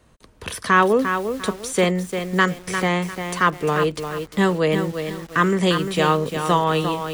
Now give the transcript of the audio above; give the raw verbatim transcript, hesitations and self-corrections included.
Porthcawl, twpsyn, nanlle, tabloid, nywyn, amhleidiol, ddoi,